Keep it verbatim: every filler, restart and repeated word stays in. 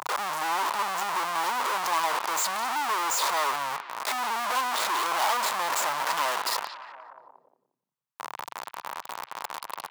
Besuchen Sie den Link unterhalb des Videos folgen. Vielen Dank für Ihre Aufmerksamkeit.